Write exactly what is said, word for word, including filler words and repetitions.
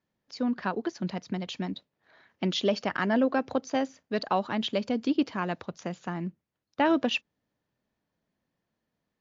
K U-Gesundheitsmanagement. Ein schlechter analoger Prozess wird auch ein schlechter digitaler Prozess sein. Darüber